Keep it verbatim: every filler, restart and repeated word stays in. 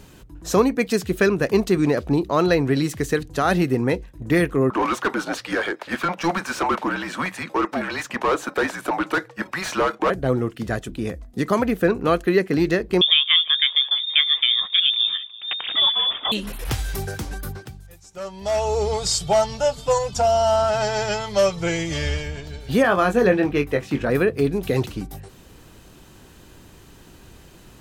Soni pictures की film the interview ने अपनी ऑनलाइन रिलीज के सिर्फ चार ही दिन में डेढ़ करोड़ डॉलर्स का बिजनेस किया है। ये फिल्म चौबीस दिसंबर को रिलीज हुई थी और अपनी रिलीज के बाद सत्ताईस दिसंबर तक ये बीस लाख बार डाउनलोड की जा चुकी है। ये कॉमेडी फिल्म नॉर्थ कोरिया के leader Kim It's the most wonderful time of the year. ये आवाज है लंदन के एक टैक्सी ड्राइवर एडन केंट की।